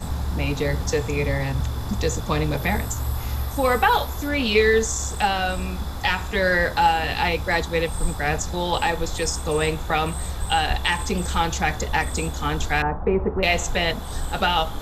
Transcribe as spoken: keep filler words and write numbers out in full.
major to theater and disappointing my parents. For about three years um, after uh, I graduated from grad school, I was just going from uh, acting contract to acting contract. Basically, I spent about